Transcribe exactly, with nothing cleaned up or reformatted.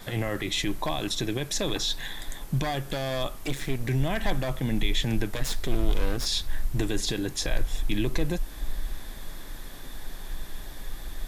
in order to issue calls to the web service. But uh, if you do not have documentation, the best clue is the WSDL itself. You look at the